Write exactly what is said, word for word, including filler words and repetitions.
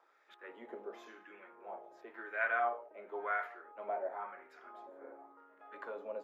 that you can pursue doing once. Figure that out and go after it, no matter how many times you fail. Because when it's